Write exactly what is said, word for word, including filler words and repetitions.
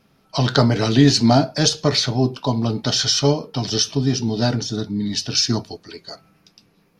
El cameralisme és percebut com l'antecessor dels estudis moderns d'administració pública.